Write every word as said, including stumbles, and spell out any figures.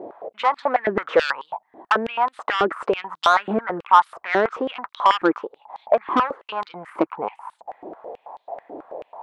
Gentlemen of the jury, a man's dog stands by him in prosperity and poverty, in health and in sickness.